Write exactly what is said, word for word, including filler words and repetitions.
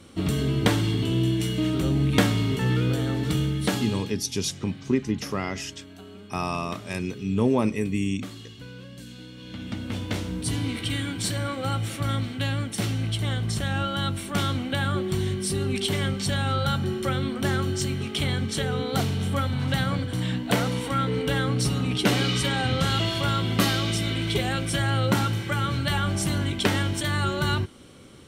You know, it's just completely trashed, uh, and no one in the you can't tell up from down, till you can't tell up from down, till you can't tell up from down, till you can't tell up from down, up from down, till you can't tell up from down, till you can't tell up from down, till you can't tell up.